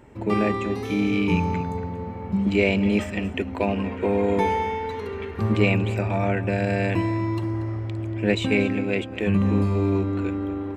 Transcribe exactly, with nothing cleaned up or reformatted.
Cola Jokic, Giannis Antetokounmpo, James Harden, Russell Westbrook,